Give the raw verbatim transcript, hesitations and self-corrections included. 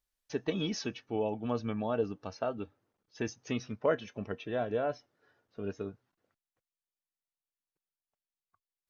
Você tem isso, tipo, algumas memórias do passado? Você, você se importa de compartilhar, aliás, sobre essa.